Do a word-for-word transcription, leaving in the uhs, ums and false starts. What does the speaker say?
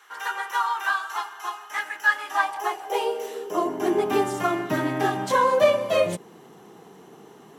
The menorah, oh, oh, everybody light with me. Open the gifts from Hanukkah, Charlie.